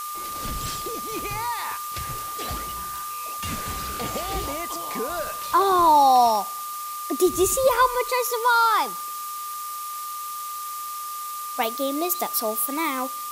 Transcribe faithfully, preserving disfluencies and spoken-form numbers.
And it's good. Oh, did you see how much I survived? Right, gamers, that's all for now.